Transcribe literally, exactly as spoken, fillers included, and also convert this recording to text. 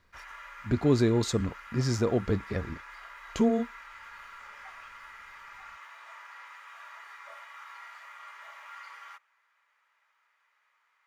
because they also know this is the open area. Two,